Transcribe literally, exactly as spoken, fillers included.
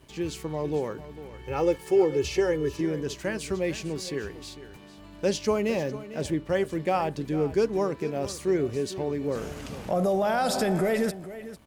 messages from our Lord, and I look forward to sharing with you in this transformational series. Let's join in as we pray for God to do a good work in us through His holy word. On the last and greatest